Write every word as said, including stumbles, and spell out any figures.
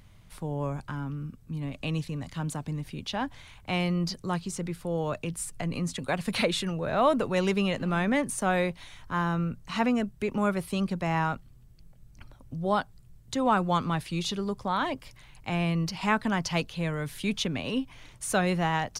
for um, you know, anything that comes up in the future. And like you said before, it's an instant gratification world that we're living in at the moment. So um, having a bit more of a think about what do I want my future to look like, and how can I take care of future me so that